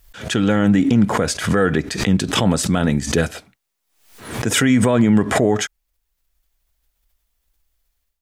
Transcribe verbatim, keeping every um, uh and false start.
to learn the inquest verdict into Thomas Manning's death. The three-volume report